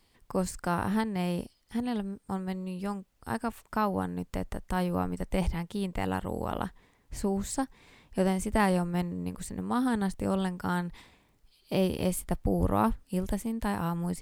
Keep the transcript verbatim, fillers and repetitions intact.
koska hän ei, hänellä on mennyt jon, aika kauan nyt, että tajuaa, mitä tehdään kiinteällä ruualla suussa, joten sitä ei ole mennyt niin kuin sinne mahaan asti ollenkaan, ei edes sitä puuroa iltaisin tai aamuisin